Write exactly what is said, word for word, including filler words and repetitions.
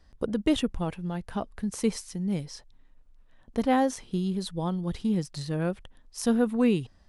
But the bitter part of my cup consists in this, that as he has won what he has deserved, so have we.